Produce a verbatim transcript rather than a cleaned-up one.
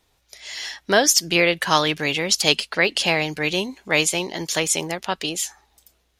Most bearded collie breeders take great care in breeding, raising, and placing their puppies.